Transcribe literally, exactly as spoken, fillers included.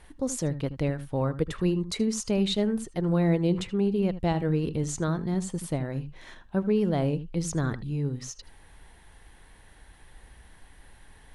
circuit therefore between two stations, and where an intermediate battery is not necessary, a relay is not used.